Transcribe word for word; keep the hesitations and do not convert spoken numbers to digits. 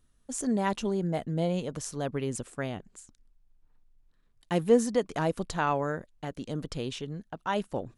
Nelson naturally met many of the celebrities of France. I visited the Eiffel Tower at the invitation of Eiffel.